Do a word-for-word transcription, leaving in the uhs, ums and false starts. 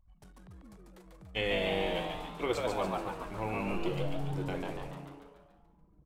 Eh, creo que se puede jugar más, mejor un multi.